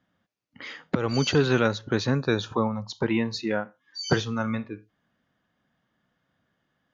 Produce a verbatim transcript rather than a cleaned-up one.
Para muchas de las presentes fue una experiencia personalmente